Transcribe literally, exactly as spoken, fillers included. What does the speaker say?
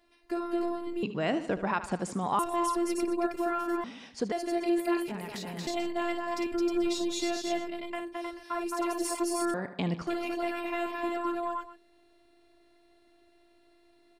go and meet with, or perhaps have a small office where we can work from. So there's that connection, that deep relationship, and I used to have this store and a clinic like I had, you know,